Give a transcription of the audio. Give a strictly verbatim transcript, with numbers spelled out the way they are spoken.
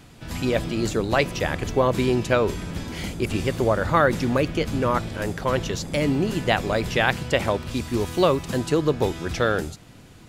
P F Ds or life jackets while being towed. If you hit the water hard, you might get knocked unconscious and need that life jacket to help keep you afloat until the boat returns.